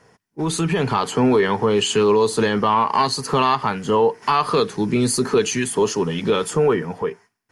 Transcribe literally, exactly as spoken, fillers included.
乌斯片卡村委员会是俄罗斯联邦阿斯特拉罕州阿赫图宾斯克区所属的一个村委员会。